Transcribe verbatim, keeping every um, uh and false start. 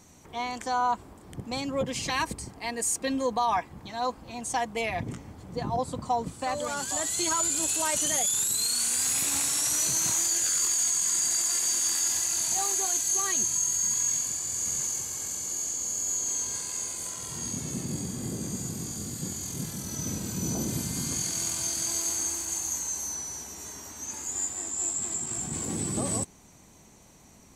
and uh, main rotor shaft and the spindle bar, you know, inside there. They're also called feathering. So, uh, let's see how it will fly today. There we go, it's flying.